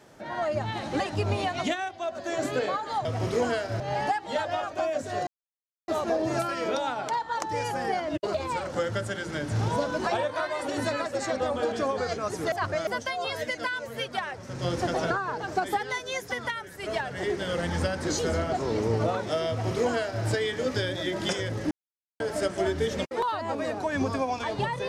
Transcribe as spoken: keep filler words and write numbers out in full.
Є баптисти! По-друге, є баптисти! Церква, яка це різниця? А яка різниця? Чого ви приносили? Сатаністи там сидять! Сатаністи там сидять! Релігійної організації ще раз. По-друге, це є люди, які політично... А ви якою мотивованою?